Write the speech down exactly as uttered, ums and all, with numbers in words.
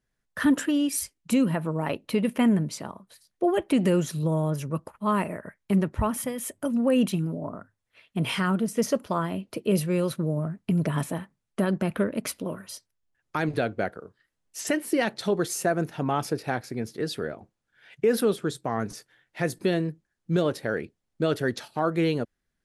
Countries do have a right to defend themselves, but what do those laws require in the process of waging war? And how does this apply to Israel's war in Gaza? Doug Becker explores. I'm Doug Becker. Since the October seventh Hamas attacks against Israel, Israel's response has been military, military targeting of